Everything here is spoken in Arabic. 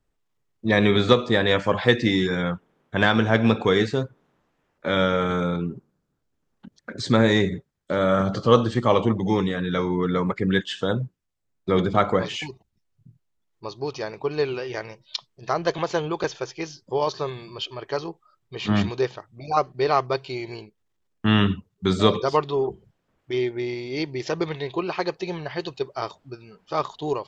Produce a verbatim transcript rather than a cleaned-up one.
يعني بالظبط، يعني يا فرحتي آه، هنعمل هجمة كويسة. آه، اسمها ايه؟ آه، هتترد فيك على طول بجون، يعني لو لو ما كملتش، فاهم؟ لو دفاعك وحش. مظبوط. مظبوط، يعني كل ال... يعني انت عندك مثلا لوكاس فاسكيز، هو اصلا مش مركزه، مش مش امم. مدافع، بيلعب بيلعب باك يمين. امم ده بالظبط. برضو بي بي ايه بيسبب ان كل حاجه بتيجي من ناحيته بتبقى خ- فيها خطوره.